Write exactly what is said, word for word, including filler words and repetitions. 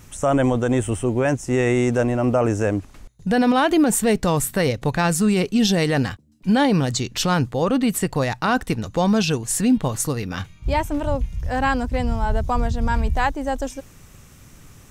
stanemo da nisu subvencije i da ni nam dali zemlju. Da na mladima svet ostaje pokazuje i Željana, najmlađi član porodice koja aktivno pomaže u svim poslovima. Ja sam vrlo rano krenula da pomažem mami i tati zato što